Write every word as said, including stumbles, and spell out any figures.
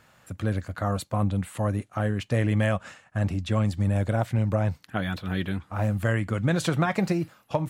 the political correspondent for the Irish Daily Mail, and he joins me now. Good afternoon, Brian. How are you, Anton? How are you doing? I am very good. Ministers McEntee, Humphrey